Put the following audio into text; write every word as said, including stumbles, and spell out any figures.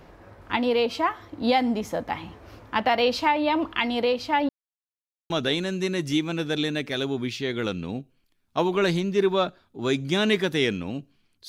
आणि रेषा एन दिसत आहे. आता रेषा एम आणि रेषा ನಮ್ಮ ದೈನಂದಿನ ಜೀವನದಲ್ಲಿನ ಕೆಲವು ವಿಷಯಗಳನ್ನು, ಅವುಗಳ ಹಿಂದಿರುವ ವೈಜ್ಞಾನಿಕತೆಯನ್ನು